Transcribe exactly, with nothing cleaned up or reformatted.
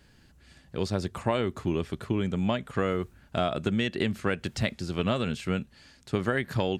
It also has a cryocooler for cooling the micro, uh, the mid-infrared detectors of another instrument to a very cold